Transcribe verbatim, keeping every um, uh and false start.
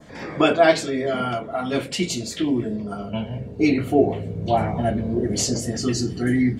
But actually, uh, I left teaching school in uh, mm-hmm. eighty-four. Wow. And I've been ever since then. So it's thirty,